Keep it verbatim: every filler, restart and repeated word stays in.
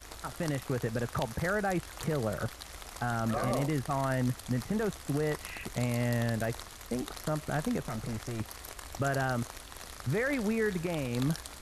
not finished with it, but it's called Paradise Killer. Um, oh. And it is on Nintendo Switch, and I think something, I think it's on P C. But, um, very weird game.